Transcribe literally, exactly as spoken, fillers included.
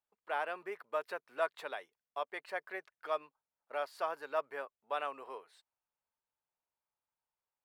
प्रारम्भिक बचत लक्ष्यलाई अपेक्षाकृत कम र सहजलभ्य बनाउनुहोस्।